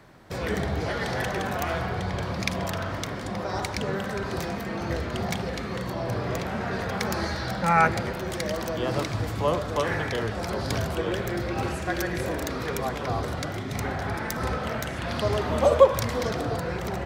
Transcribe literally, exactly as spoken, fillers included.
God. Yeah, the float, float and the berries. But like,